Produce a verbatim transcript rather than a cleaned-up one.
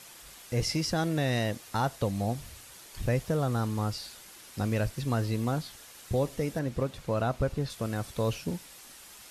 Εσύ σαν ε, άτομο θα ήθελα να μας να μοιραστείς μαζί μας πότε ήταν η πρώτη φορά που έπιασες τον εαυτό σου